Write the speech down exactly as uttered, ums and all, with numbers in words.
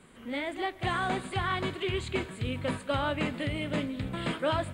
Не злякалися ні трішки ці казкові дивині.